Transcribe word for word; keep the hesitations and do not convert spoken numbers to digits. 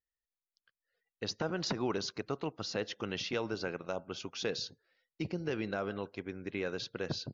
Estaven segures que tot el passeig coneixia el desagradable succés, i que endevinaven el que vindria després.